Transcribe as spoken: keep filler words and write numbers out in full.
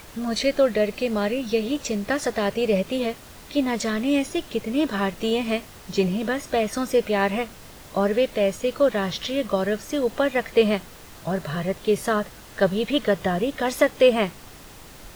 मुझे तो डर के मारे यही चिंता सताती रहती है कि न जाने ऐसे कितने भारतीय हैं जिन्हें बस पैसों से प्यार है और वे पैसे को राष्ट्रीय गौरव से ऊपर रखते हैं और भारत के साथ कभी भी गद्दारी कर सकते हैं।